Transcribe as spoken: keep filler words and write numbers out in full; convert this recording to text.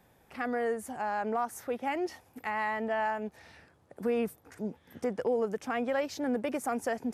cameras um, last weekend, and um, we did all of the triangulation, and the biggest uncertainty